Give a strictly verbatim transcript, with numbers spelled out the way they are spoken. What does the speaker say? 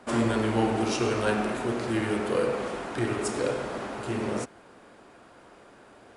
I na nivou države najprihvatljivije, to je Pirotska gimnazija.